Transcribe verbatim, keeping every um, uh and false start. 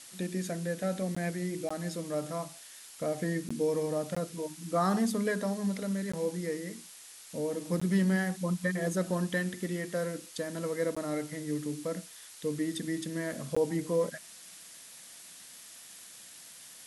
छुट्टी थी, संडे था, तो मैं भी गाने सुन रहा था। काफी बोर हो रहा था तो गाने सुन लेता हूँ, मतलब मेरी हॉबी है ये। और खुद भी मैं content as a content creator channel वगैरह बना रखे हैं यूट्यूब पर। तो बीच बीच में हॉबी को।